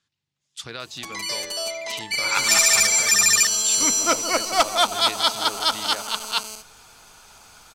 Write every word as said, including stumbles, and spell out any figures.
回到基本功，体把自己藏在你的篮球，然后开始慢慢的练肌肉的力量。